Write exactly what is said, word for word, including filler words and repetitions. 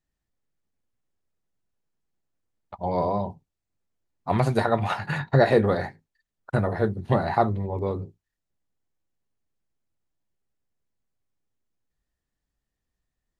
اه عامة دي حاجة حاجة حلوة يعني. أنا بحب حابب الموضوع ده.